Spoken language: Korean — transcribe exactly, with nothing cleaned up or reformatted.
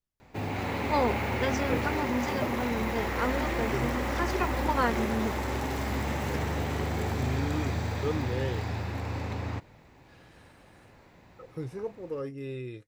어, 나 지금 딴 거 검색해봤는데 아무것도 없어서 사주랑 넘어가야 되는데. 음, 그렇네. 생각보다 이게